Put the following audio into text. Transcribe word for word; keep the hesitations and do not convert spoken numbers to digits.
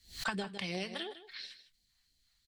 cada pedra.